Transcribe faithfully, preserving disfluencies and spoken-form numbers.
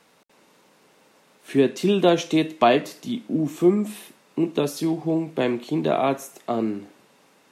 Für Tilda steht bald die U fünf Untersuchung beim Kinderarzt an.